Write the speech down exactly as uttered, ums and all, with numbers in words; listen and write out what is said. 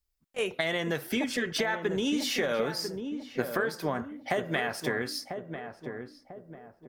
And in the future Japanese the future shows, Japanese shows, the first one, Headmasters, Headmasters, Headmasters.